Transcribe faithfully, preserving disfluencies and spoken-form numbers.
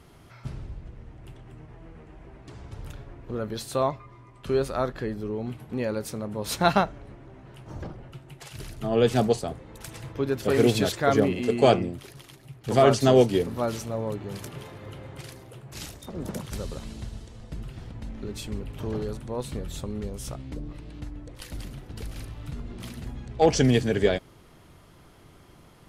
Dobra, wiesz co? Tu jest arcade room. Nie, lecę na bossa. No, leć na bossa. Pójdę twoimi ścieżkami i... Dokładnie. Walcz z nałogiem. Walcz z nałogiem. Dobra. Lecimy. Tu jest boss. Nie, to są mięsa. Oczy mnie wnerwiają.